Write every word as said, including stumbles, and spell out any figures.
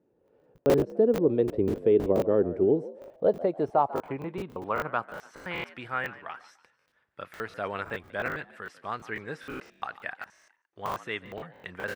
But instead of lamenting the fate of our garden tools, let's take this opportunity to learn about the science behind rust. But first, I want to thank Betterment for sponsoring this podcast. Want to save more? Invest